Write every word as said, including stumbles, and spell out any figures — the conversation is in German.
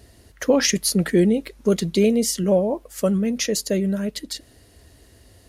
Torschützenkönig wurde Denis Law von Manchester United.